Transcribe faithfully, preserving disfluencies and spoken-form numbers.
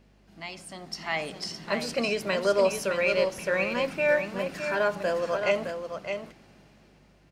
Nice and tight. I'm just going to use my little serrated paring knife here. I'm going to cut off the little end.